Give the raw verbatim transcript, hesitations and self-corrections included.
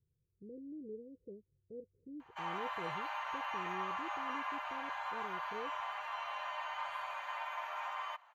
मन में निराशा और खींच आने पर ही तो कामयाबी पाने की तरफ और आक्रोश